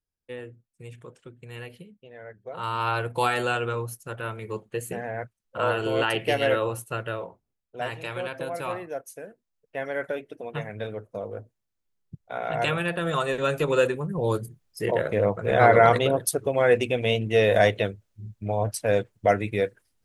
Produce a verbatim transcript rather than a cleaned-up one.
এর জিনিসপত্র কিনে রাখি। কিনে রাখবা। আর কয়লার ব্যবস্থাটা আমি করতেছি। হ্যাঁ আর আর তোমার হচ্ছে লাইটিং এর ক্যামেরা, ব্যবস্থাটাও। হ্যাঁ, লাইটিং তো ক্যামেরাটা তোমার হচ্ছে। ঘরেই যাচ্ছে, ক্যামেরাটা একটু তোমাকে হ্যান্ডেল করতে হবে। আর ক্যামেরাটা আমি অনির্বাণকে বলে দিব না, ও যেটা ওকে ওকে, মানে আর ভালো মনে আমি করে। হচ্ছে তোমার এদিকে মেইন যে আইটেম হচ্ছে বারবিকিউ,